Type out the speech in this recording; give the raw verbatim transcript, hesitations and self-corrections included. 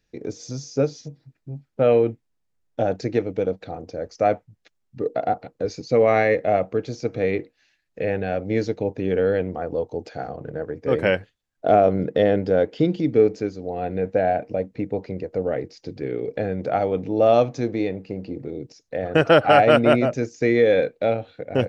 It's just, so uh, to give a bit of context, I uh, so I uh, participate in a musical theater in my local town and everything. Okay. Um, and uh, Kinky Boots is one that like people can get the rights to do, and I would love to be in Kinky Boots, and I need to see it. Ugh, I,